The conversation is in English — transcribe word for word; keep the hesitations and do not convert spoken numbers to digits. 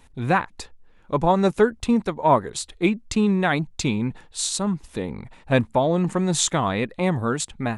that, upon the thirteenth of August, eighteen nineteen, something had fallen from the sky at Amherst, Massachusetts.